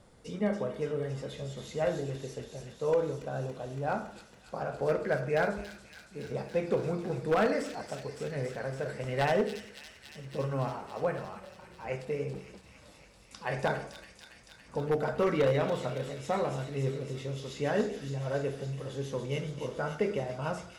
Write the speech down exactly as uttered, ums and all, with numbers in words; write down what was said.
cualquier organización social desde ese territorio, cada localidad, para poder plantear desde aspectos muy puntuales hasta cuestiones de carácter general en torno a, a bueno a, a este a esta convocatoria, digamos, a repensar la matriz de protección social, y la verdad que fue un proceso bien importante que además